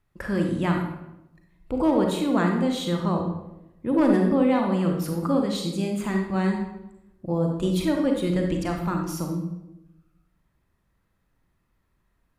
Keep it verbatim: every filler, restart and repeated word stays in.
可以要。不过我去玩的时候，如果能够让我有足够的时间参观，我的确会觉得比较放松。